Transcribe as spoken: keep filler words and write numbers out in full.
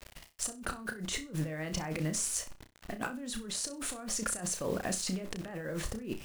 Some conquered two of their antagonists, and others were so far successful as to get the better of three.